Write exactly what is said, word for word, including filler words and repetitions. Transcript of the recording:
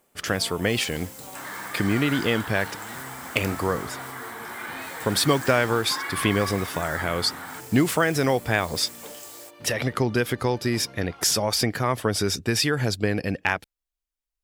transformation, community impact, and growth. From smoke divers to females on the firehouse, new friends and old pals, technical difficulties and exhausting conferences, this year has been an absolute